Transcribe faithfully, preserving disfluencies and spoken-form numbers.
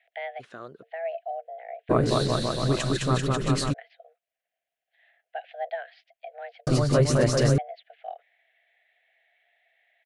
and they found a very ordinary voice, which was which was piece of metal. But for the dust, it might have been placed there ten minutes before.